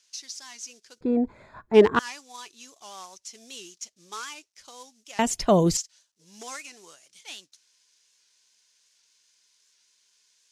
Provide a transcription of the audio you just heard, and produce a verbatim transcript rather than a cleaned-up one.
exercising, cooking, and I want you all to meet my co-guest host, Morgan Wood. Thank you.